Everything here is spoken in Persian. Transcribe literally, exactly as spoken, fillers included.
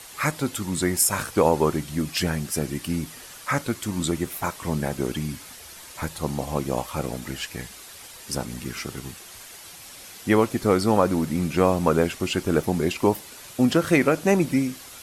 حتی تو روزای سخت آوارگی و جنگ زدگی، حتی تو روزای فقر و نداری، حتی ماهای آخر عمرش که زمین گیر شده بود. یه بار که تازه اومده بود اینجا، مادرش پشت تلفن بهش گفت اونجا خیرات نمیدی؟